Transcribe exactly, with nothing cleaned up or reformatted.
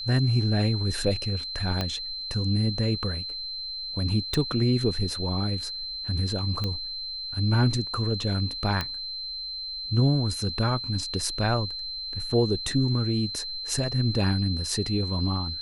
Then he lay with Fakir Taj till near daybreak, when he took leave of his wives and his uncle, and mounted Kurajan's back. Nor was the darkness dispelled before the two Marids set him down in the city of Oman.